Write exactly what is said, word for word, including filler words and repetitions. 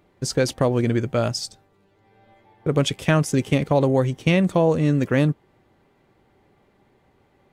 This guy's probably going to be the best. Got a bunch of counts that he can't call to war. He can call in the Grand